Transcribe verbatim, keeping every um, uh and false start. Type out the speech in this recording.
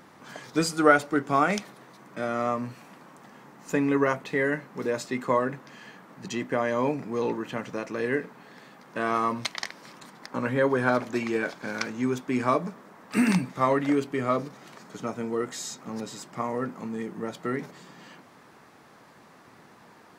This is the Raspberry Pi, um, thinly wrapped here with the S D card. The G P I O, we'll return to that later. Um, under here we have the uh, uh, U S B hub, powered U S B hub, because nothing works unless it's powered on the Raspberry.